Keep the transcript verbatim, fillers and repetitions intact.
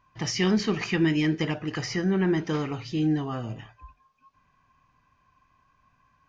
La estación surgió mediante la aplicación de una metodología innovadora.